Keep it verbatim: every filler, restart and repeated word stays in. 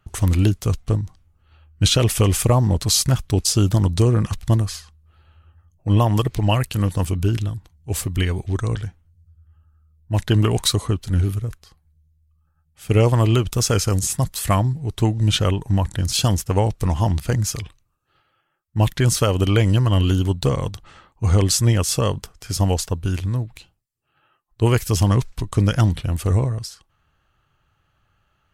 fortfarande lite öppen. Michelle föll framåt och snett åt sidan och dörren öppnades. Hon landade på marken utanför bilen och förblev orörlig. Martin blev också skjuten i huvudet. Förövarna lutade sig sedan snabbt fram och tog Michelle och Martins tjänstevapen och handfängsel. Martin svävade länge mellan liv och död och hölls nedsövd tills han var stabil nog. Då väcktes han upp och kunde äntligen förhöras.